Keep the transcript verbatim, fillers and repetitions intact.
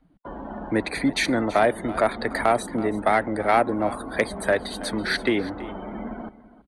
Mit quietschenden Reifen brachte Karsten den Wagen gerade noch rechtzeitig zum Stehen.